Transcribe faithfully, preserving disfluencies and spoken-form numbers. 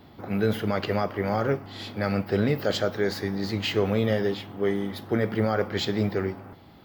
Dânsul m-a chemat primară și ne-am întâlnit, așa trebuie să-i zic și eu mâine, deci voi spune primară președintelui